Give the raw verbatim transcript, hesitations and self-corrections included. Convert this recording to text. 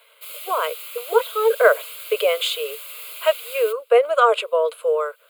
"Why, what on earth," began she, "have you been with Archibald for?